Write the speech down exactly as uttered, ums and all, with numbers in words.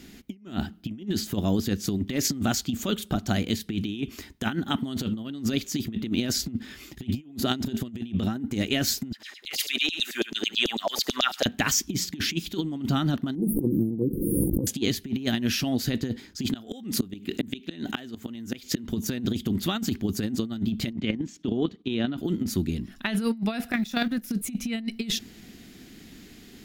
immer die Mindestvoraussetzung dessen, was die Volkspartei S P D dann ab neunzehnhundertneunundsechzig mit dem ersten Regierungsantritt von Willy Brandt, der ersten S P D-geführten Regierung, ausgemacht hat. Das ist Geschichte und momentan hat man nicht den Eindruck, dass die S P D eine Chance hätte, sich nach oben zu entwickeln, also von den sechzehn Prozent Richtung zwanzig Prozent, sondern die Tendenz droht eher nach unten zu gehen. Also Wolfgang Schäuble zu zitieren, ist